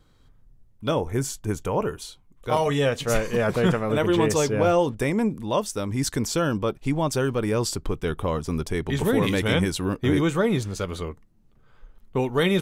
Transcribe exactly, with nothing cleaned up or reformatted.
No, his his daughters. Oh, yeah, that's right. Yeah, I thought you were talking about And everyone's Jace, like, yeah. well, Daemon loves them. He's concerned, but he wants everybody else to put their cards on the table He's before Rhaenys, making man. his... He, he was Rhaenys in this episode. Well, Rhaenys